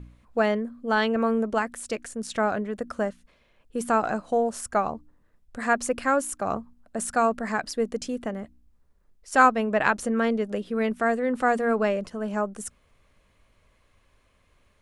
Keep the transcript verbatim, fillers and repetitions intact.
when, lying among the black sticks and straw under the cliff, he saw a whole skull, perhaps a cow's skull, a skull perhaps with the teeth in it. Sobbing but absent-mindedly, he ran farther and farther away until he held the skull.